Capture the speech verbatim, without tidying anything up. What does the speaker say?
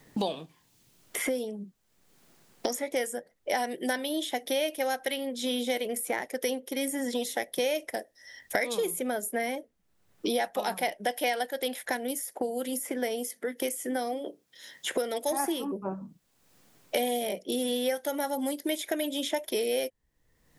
bom. Sim, com certeza. A- Na minha enxaqueca, eu aprendi a gerenciar, que eu tenho crises de enxaqueca Hum, fortíssimas, né? E a, po- hum. aque- daquela que eu tenho que ficar no escuro, em silêncio, porque senão, tipo, eu não consigo. Caramba. É, e eu tomava muito medicamento de enxaqueca.